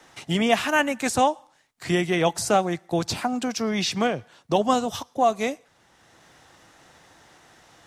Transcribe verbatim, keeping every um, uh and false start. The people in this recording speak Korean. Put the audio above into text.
이미 하나님께서 그에게 역사하고 있고 창조주이심을 너무나도 확고하게